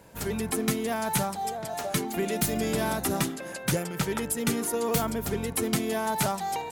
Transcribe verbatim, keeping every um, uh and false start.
Feel it in me heart, feel it in me heart. Yeah, me feel it in me soul, and me feel it in me heart.